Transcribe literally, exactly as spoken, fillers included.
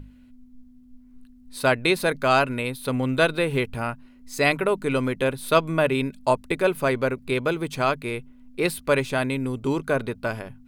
ਸਾਡੀ ਸਰਕਾਰ ਨੇ ਸਮੁੰਦਰ ਦੇ ਹੇਠਾਂ ਸੈਂਕੜੋਂ kilometre submarine optical fibre cable ਵਿਛਾ ਕੇ ਇਸ ਪਰੇਸ਼ਾਨੀ ਨੂੰ ਦੂਰ ਕਰ ਦਿੱਤਾ ਹੈ।